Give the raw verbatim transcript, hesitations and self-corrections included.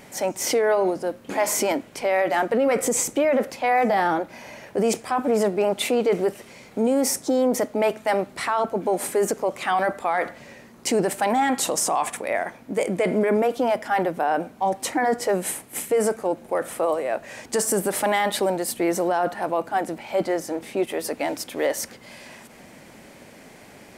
Saint Cyril was a prescient teardown. But anyway, it's a spirit of teardown, where these properties are being treated with new schemes that make them palpable physical counterpart to the financial software, that, that we're making a kind of a alternative physical portfolio, just as the financial industry is allowed to have all kinds of hedges and futures against risk.